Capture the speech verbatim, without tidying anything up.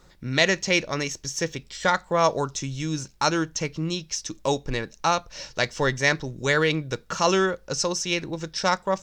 meditate on a specific chakra or to use other techniques to open it up, like for example wearing the color associated with a chakra.